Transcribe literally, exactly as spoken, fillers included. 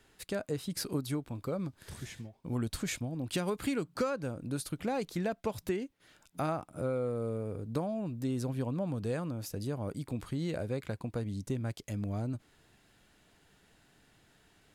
K F X audio point com. Truchement. Ou le truchement. Donc, qui a repris le code de ce truc-là et qui l'a porté à, euh, dans des environnements modernes, c'est-à-dire euh, y compris avec la compatibilité Mac M un.